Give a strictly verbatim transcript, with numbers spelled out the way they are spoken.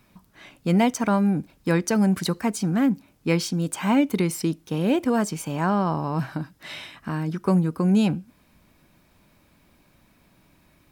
옛날처럼 열정은 부족하지만 열심히 잘 들을 수 있게 도와주세요. 아, 육공육공님.